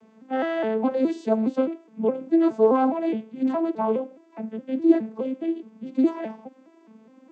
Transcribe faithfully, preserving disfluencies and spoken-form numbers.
我哋相信，無論邊個苦啊，我哋與他會教育，係咪呢啲人可以俾意見係好？